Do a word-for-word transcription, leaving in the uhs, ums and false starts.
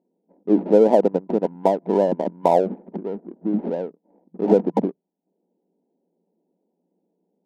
It's very hard to maintain a mic around my mouth because it feels like the recipe.